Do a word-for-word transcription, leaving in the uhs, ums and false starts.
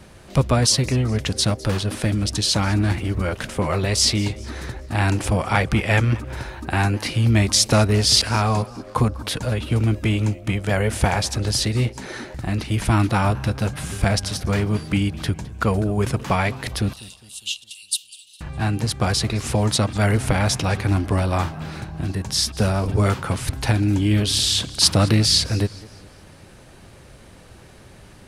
For bicycle, Richard Tupper is a famous designer. He worked for Alessi and for I B M, and he made studies how could a human being be very fast in the city, and he found out that the fastest way would be to go with a bike to and this bicycle folds up very fast like an umbrella, and it's the work of ten years studies, and it